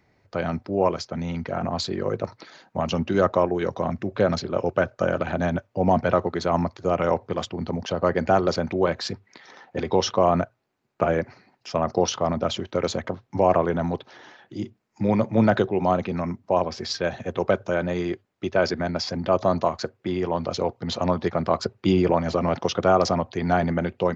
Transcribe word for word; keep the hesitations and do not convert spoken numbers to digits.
opettajan puolesta niinkään asioita, vaan se on työkalu, joka on tukena sille opettajalle hänen oman pedagogisen ammattitaidon ja oppilastuntemuksen ja kaiken tällaisen tueksi. Eli koskaan, tai sana koskaan on tässä yhteydessä ehkä vaarallinen, mutta mun, mun näkökulma ainakin on vahvasti se, että opettajan ei pitäisi mennä sen datan taakse piiloon tai sen oppimisanalytiikan taakse piiloon ja sanoa, että koska täällä sanottiin näin, niin me nyt